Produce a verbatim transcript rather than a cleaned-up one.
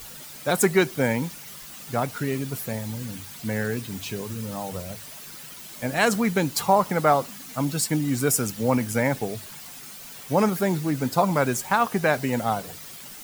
That's a good thing. God created the family and marriage and children and all that. And as we've been talking about, I'm just going to use this as one example. One of the things we've been talking about is how could that be an idol?